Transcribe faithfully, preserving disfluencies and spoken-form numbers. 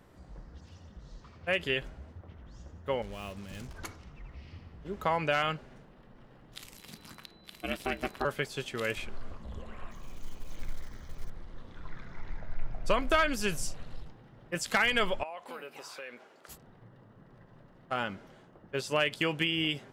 Thank you. Going wild, man. You calm down. I just like the perfect situation. Sometimes it's it's kind of awkward at the same time. It's like you'll be